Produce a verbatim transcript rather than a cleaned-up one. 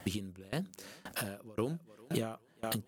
begin blij. Uh, waarom? Ja, een